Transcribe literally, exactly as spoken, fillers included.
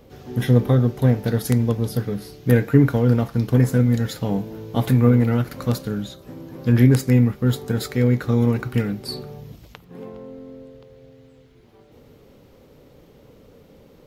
which is a part of the plant that are seen above the surface. They are cream-colored and often twenty centimeters tall, often growing in erect clusters. Their genus name refers to their scaly, collar-like appearance.